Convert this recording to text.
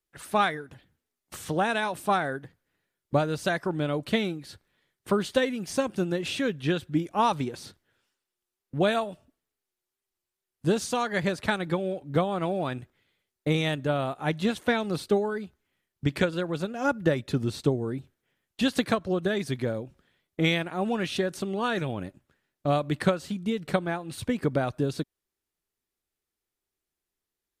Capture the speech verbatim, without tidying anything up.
fired, flat out fired by the Sacramento Kings for stating something that should just be obvious. Well, this saga has kind of go, gone on, and uh, I just found the story because there was an update to the story just a couple of days ago, and I want to shed some light on it uh, because he did come out and speak about this.